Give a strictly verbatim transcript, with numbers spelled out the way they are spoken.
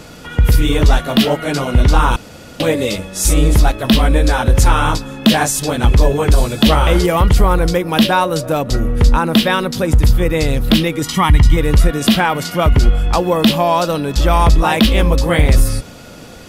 Feel like I'm walking on the line. When it seems like I'm running out of time, that's when I'm going on the grind. Hey yo, I'm trying to make my dollars double. I done found a place to fit in for niggas trying to get into this power struggle. I work hard on the job like immigrants.